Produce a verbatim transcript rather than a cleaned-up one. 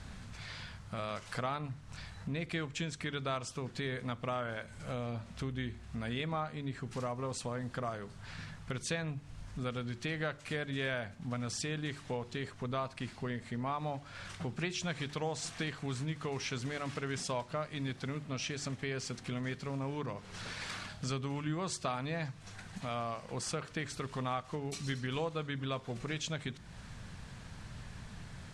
Kranj. Nekaj občinskih redarstv te naprave tudi najema in jih uporablja v svojem kraju. Predvsem zaradi tega, ker je v naseljih po teh podatkih, ko jih imamo, povprečna hitrost teh voznikov še zmeraj previsoka in je trenutno šestinpetdeset kilometrov na uro. Zadovoljivo stanje vseh teh strokovnjakov bi bilo, da bi bila povprečna hitrost